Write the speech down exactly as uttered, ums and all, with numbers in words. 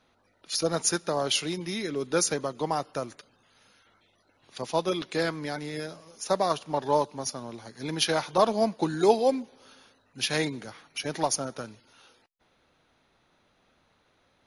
في سنة ستة وعشرين دي القداس هيبقى الجمعة الثالثة، ففاضل كام يعني سبع مرات مثلا ولا حاجة. اللي مش هيحضرهم كلهم مش هينجح، مش هيطلع سنة تانية.